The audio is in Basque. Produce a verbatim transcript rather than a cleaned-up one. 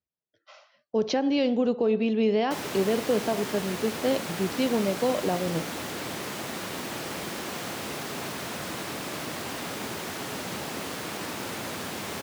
Otxandio inguruko ibilbideak ederto ezagutzen dituzte Biziguneko lagunek.